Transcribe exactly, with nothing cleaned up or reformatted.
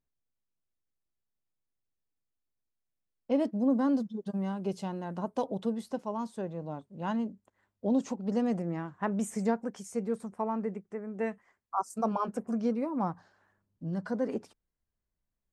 Evet, bunu ben de duydum ya geçenlerde. Hatta otobüste falan söylüyorlar. Yani onu çok bilemedim ya. Hem bir sıcaklık hissediyorsun falan dediklerinde aslında mantıklı geliyor ama ne kadar etkili.